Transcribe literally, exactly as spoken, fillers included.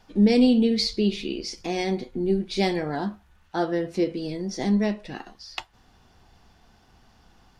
many new species and new genera of amphibians and reptiles.